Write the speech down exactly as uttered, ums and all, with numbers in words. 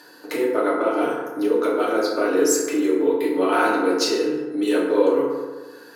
Ke Pakapaka nyo Kabakas Palace kiyubo i mwaka alip acel mia aboro